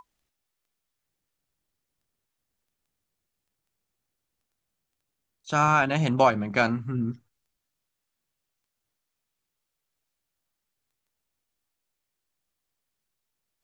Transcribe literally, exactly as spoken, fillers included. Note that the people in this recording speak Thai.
ใช่อันนะเห็นบ่อยเหมือนกันอืม